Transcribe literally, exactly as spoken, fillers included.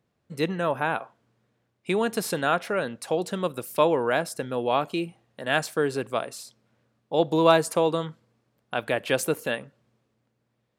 Didn't know how. He went to Sinatra and told him of the faux arrest in Milwaukee and asked for his advice. Old Blue Eyes told him, "I've got just the thing."